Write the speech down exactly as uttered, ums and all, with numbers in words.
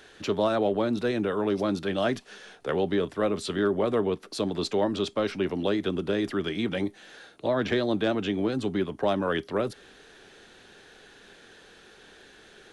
of Iowa Wednesday into early Wednesday night. There will be a threat of severe weather with some of the storms, especially from late in the day through the evening. Large hail and damaging winds will be the primary threats.